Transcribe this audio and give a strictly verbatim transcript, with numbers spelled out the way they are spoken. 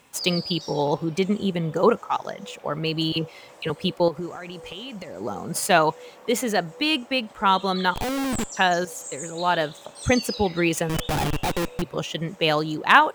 people who didn't even go to college or maybe, you know, people who already paid their loans. So this is a big, big problem, not only because there's a lot of principled reasons why other people shouldn't bail you out,